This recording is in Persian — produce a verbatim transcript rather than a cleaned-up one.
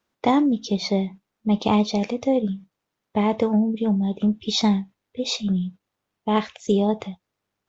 دم میکشه. مگه عجله داریم؟ بعد عمری اومدیم پیشم. بشینیم. وقت زیاده.